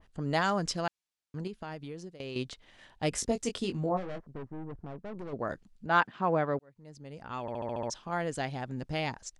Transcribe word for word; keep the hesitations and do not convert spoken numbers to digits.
From now until I'm seventy-five years of age, I expect to keep more or less busy with my regular work, not, however, working as many hours as hard as I have in the past.